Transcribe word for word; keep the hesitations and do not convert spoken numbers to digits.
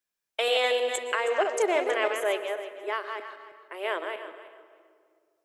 And I looked at him and I was like, yeah, I, I am.